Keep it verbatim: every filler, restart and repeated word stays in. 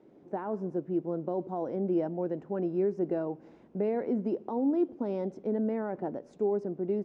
thousands of people in Bhopal, India more than twenty years ago. Bayer is the only plant in America that stores and produces